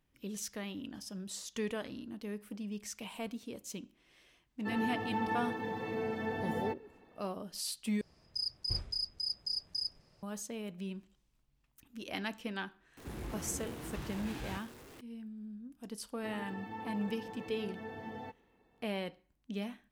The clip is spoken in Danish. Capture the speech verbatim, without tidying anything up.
elsker en, og som støtter en. Og det er jo ikke, fordi vi ikke skal have de her ting. Men den her indre ro og styr. Også af, at vi, vi anerkender os selv for dem, vi er. Øhm, og det tror jeg er en, er en vigtig del af, ja,